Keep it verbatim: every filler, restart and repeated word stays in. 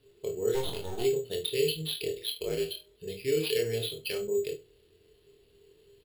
The worst and illegal plantations get exploited, and the huge areas of jungle get